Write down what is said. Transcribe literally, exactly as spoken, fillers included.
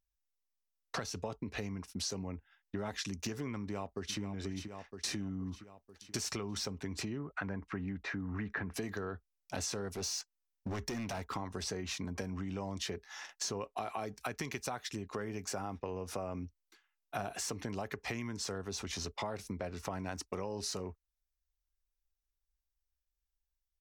press a button payment from someone, you're actually giving them the opportunity to disclose something to you, and then for you to reconfigure a service within that conversation and then relaunch it. So I, I, I think it's actually a great example of um, uh, something like a payment service, which is a part of embedded finance, but also